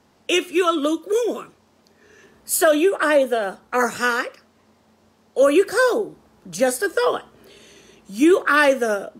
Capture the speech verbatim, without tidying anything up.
if you're lukewarm. So you either are hot or you're cold. Just a thought. You either